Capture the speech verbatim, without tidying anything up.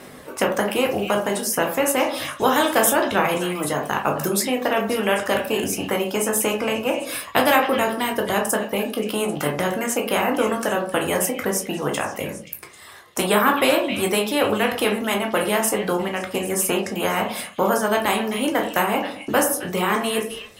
जब तक कि ऊपर का जो सरफेस है वो हल्का सा ड्राई नहीं हो जाता। अब दूसरी तरफ भी उलट करके इसी तरीके से सेक लेंगे। अगर आपको ढकना है तो ढक सकते हैं, क्योंकि ढकने से क्या है दोनों तरफ बढ़िया से क्रिस्पी हो जाते हैं। तो यहाँ पे ये देखिए उलट के भी मैंने बढ़िया से दो मिनट के लिए सेक लिया है। बहुत ज़्यादा टाइम नहीं लगता है, बस ध्यान ये